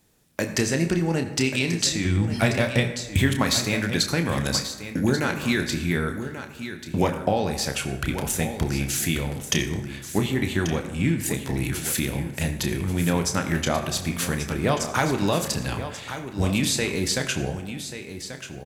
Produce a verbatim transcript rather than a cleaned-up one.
Uh, does anybody want to dig uh, into? I, I, I, here's my standard disclaimer on this: we're not here to hear what all asexual people think, believe, feel, do. We're here to hear what you think, believe, feel, and do. And we know it's not your job to speak for anybody else. I would love to know when you say asexual. When you say asexual.